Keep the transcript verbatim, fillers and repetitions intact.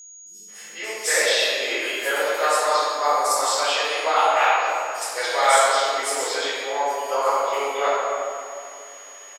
E o teste dele era uma massagem de barata. E as baratas subiam, ou seja, com uma algodão aqui, outra